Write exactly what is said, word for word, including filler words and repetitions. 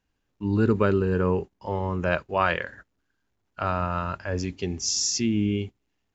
little by little on that wire. Uh, as you can see,